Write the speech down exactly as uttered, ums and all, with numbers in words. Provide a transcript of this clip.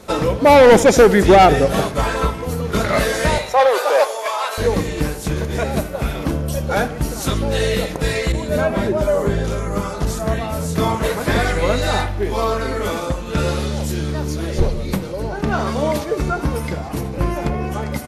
Ma non lo so se vi guardo. Salute. Eh? Andiamo, che sta